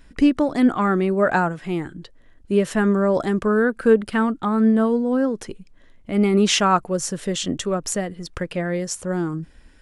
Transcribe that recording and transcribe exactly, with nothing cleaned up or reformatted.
People in army were out of hand. The ephemeral emperor could count on no loyalty, and any shock was sufficient to upset his precarious throne.